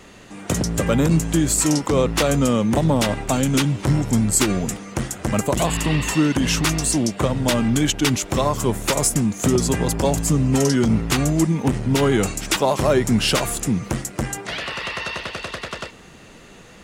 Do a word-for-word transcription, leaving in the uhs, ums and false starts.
Dabei nennt dich sogar deine Mama einen Hurensohn. Meine Verachtung für die Schuso kann man nicht in Sprache fassen. Für sowas braucht's einen neuen Duden und neue Spracheigenschaften.